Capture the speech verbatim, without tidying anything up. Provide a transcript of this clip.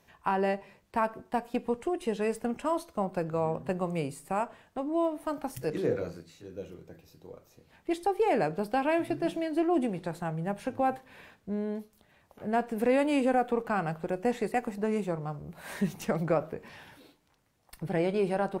Ale tak, takie poczucie, że jestem cząstką tego, hmm. tego miejsca, no było fantastyczne. Ile razy Ci się zdarzyły takie sytuacje? Wiesz co, wiele. To zdarzają się hmm. też między ludźmi czasami. Na przykład mm, nad, w rejonie jeziora Turkana, które też jest, jakoś do jezior mam ciągoty. W rejonie jeziora Turkana